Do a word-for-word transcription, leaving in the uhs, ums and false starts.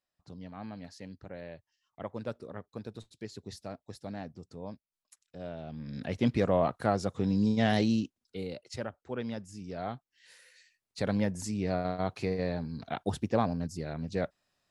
mia mamma mi ha sempre... Ho raccontato, ho raccontato spesso questa, questo aneddoto. Um, ai tempi ero a casa con i miei e c'era pure mia zia, c'era mia zia che... Uh, ospitavamo mia zia, mia zia